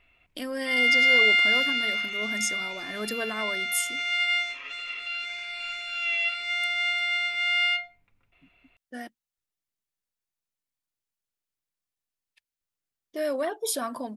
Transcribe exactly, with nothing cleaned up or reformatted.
因为就是我朋友他们有很多很喜欢玩，然后就会拉我一起。对，对，我也不喜欢恐